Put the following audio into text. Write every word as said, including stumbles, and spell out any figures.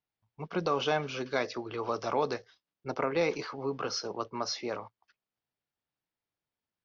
Мы продолжаем сжигать углеводороды, направляя их выбросы в атмосферу.